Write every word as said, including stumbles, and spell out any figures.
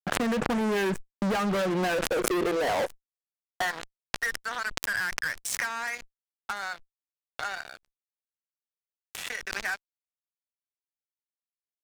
ten to twenty years younger than their associated males. And it's one hundred percent accurate. Sky, um, uh, shit, do we have